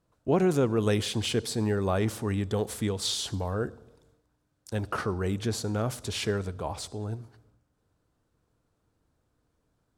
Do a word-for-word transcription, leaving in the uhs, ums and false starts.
What are the relationships in your life where you don't feel smart and courageous enough to share the gospel in?